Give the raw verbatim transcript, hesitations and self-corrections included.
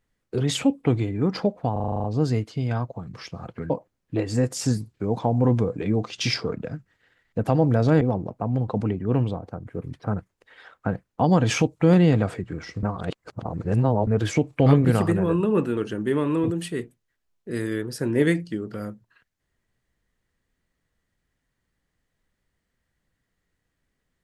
Risotto geliyor. Çok fazla zeytinyağı koymuşlar böyle. O lezzetsiz, yok hamuru böyle, yok içi şöyle. Ya tamam, lazanya eyvallah, ben bunu kabul ediyorum zaten diyorum bir tane. Hani ama risottoya niye laf ediyorsun? Ya ay, abi ne lan, risottonun Abi peki günahı benim nedir? anlamadığım hocam. Benim anlamadığım şey. e, mesela ne bekliyor da?